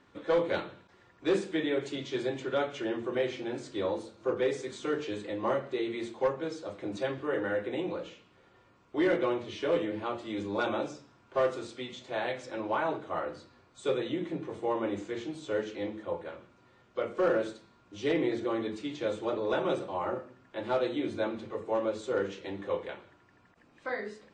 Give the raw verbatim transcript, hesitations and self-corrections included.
CoCount. This video teaches introductory information and skills for basic searches in Mark Davies' corpus of contemporary American English. We are going to show you how to use lemmas, parts of speech tags, and wildcards so that you can perform an efficient search in CoCount. But first, Jamie is going to teach us what lemmas are and how to use them to perform a search in CoCount. First,